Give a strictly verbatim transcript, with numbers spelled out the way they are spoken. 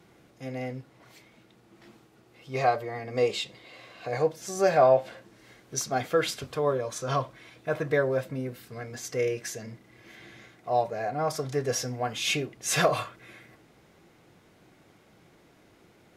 and then you have your animation. I hope this is a help. This is my first tutorial, so you have to bear with me for my mistakes and all that. And I also did this in one shoot, so